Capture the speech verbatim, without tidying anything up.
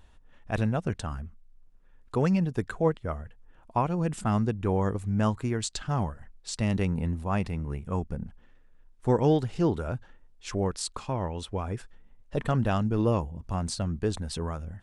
At another time, going into the courtyard, Otto had found the door of Melchior's tower standing invitingly open, for old Hilda, Schwartz Carl's wife, had come down below upon some business or other.